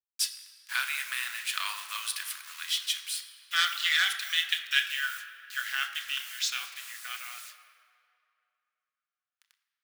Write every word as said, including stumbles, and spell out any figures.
How do you manage all of those different relationships? Um, you have to make it that you're you're happy being yourself and you're not on